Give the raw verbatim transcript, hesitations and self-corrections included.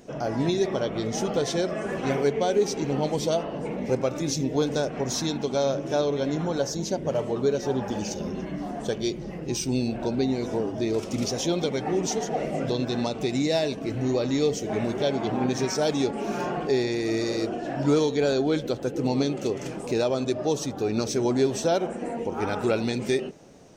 al MIDES para que en su taller las repares y nos vamos a repartir cincuenta por ciento cada, cada organismo las sillas para volver a ser utilizadas. O sea que es un convenio de, de optimización de recursos donde material que es muy valioso, que es muy caro y que es muy necesario, eh, luego que era devuelto hasta este momento quedaba en depósito y no se volvió a usar porque naturalmente